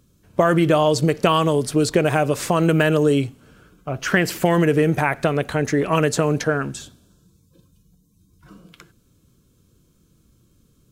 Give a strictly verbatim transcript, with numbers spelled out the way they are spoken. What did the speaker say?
Barbie dolls, McDonald's was going to have a fundamentally uh, transformative impact on the country on its own terms.